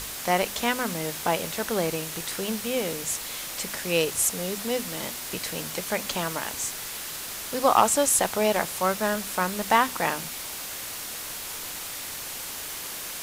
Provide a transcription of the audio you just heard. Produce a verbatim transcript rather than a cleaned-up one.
Static camera move by interpolating between views to create smooth movement between different cameras. We will also separate our foreground from the background.